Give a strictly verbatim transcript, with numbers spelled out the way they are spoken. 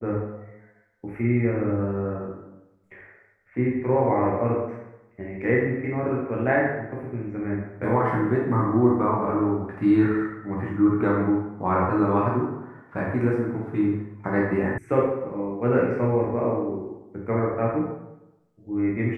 ده. وفي آه، في تراب على الأرض، يعني كأن في نار اتولعت وطفت من زمان، هو فاهم؟ عشان البيت مهجور بقى وبقاله كتير ومفيش بيوت جنبه وعلى فيلا لوحده، فأكيد لازم يكون فيه الحاجات دي يعني. بالظبط. اه، وبدأ يصور بقى و- بالكاميرا بتاعته، وجه